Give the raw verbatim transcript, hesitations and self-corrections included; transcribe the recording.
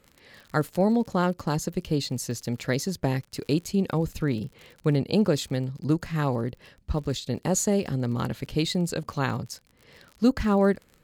Our formal cloud classification system traces back to eighteen oh three, when an Englishman, Luke Howard, published an essay on the modifications of clouds. Luke Howard